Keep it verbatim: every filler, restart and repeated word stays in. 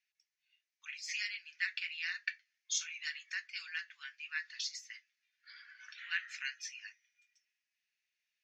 Poliziaren indarkeriak solidaritate olatu handi bat hasi zen, orduan Frantzian.